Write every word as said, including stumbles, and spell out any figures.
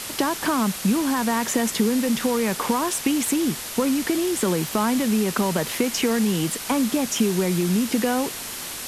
dot com, you'll have access to inventory across B C, where you can easily find a vehicle that fits your needs and gets you where you need to go